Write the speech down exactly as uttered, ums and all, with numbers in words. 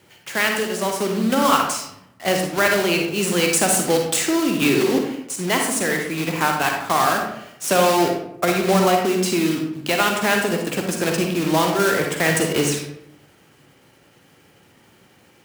Transit is also not as readily and easily accessible to you. It's necessary for you to have that car. So are you more likely to get on transit if the trip is going to take you longer, if transit is